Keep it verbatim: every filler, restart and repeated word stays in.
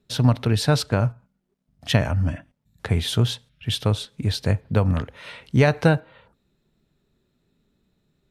să mărturisească ce anume? Că Iisus Hristos este Domnul. Iată